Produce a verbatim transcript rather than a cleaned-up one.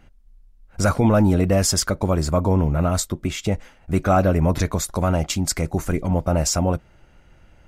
Zachumlaní lidé se skakovali z vagónu na nástupiště, vykládali modře kostkované čínské kufry omotané samolepkou